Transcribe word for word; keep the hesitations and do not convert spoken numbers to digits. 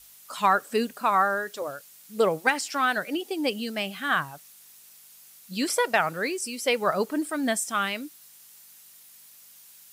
cart, food cart or little restaurant or anything that you may have, you set boundaries. You say, we're open from this time.